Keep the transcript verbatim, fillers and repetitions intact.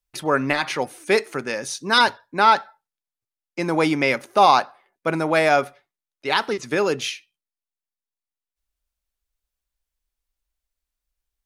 were a natural fit for this. Not, not in the way you may have thought, but in the way of the Athletes Village